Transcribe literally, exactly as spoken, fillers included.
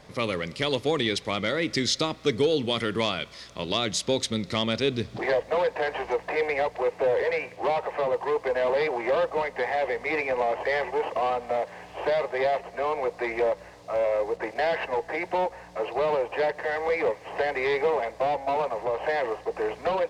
Rockefeller in California's primary to stop the Goldwater drive. A large spokesman commented, "We have no intentions of teaming up with uh, any Rockefeller group in L A. We are going to have a meeting in Los Angeles on uh, Saturday afternoon with the uh, uh, with the national people, as well as Jack Kernley of San Diego and Bob Mullen of Los Angeles. But there's no